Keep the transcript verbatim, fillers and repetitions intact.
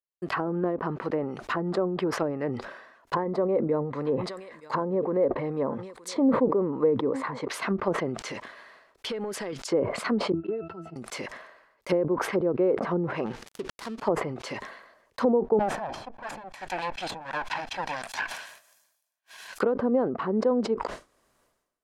다음날 반포된 반정교서에는 반정의 명분이 광해군의 배명, 친후금 외교 사십삼 퍼센트, 폐모살제 삼십일 퍼센트, 대북 세력의 전횡 십삼 퍼센트, 토목공사 십 퍼센트 등의 비중으로 발표되었다. 그렇다면 반정 직후